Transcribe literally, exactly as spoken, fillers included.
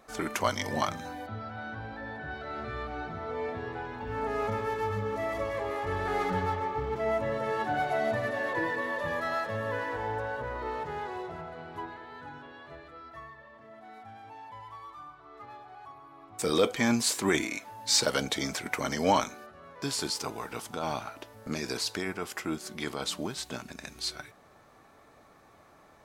through twenty-one. Philippians three, seventeen through twenty-one. This is the Word of God. May the Spirit of truth give us wisdom and insight.